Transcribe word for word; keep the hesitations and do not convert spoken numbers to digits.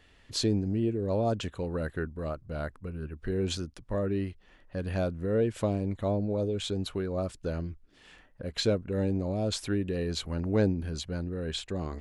seen the meteorological record brought back, but it appears that the party had had very fine, calm weather since we left them, except during the last three days when wind has been very strong.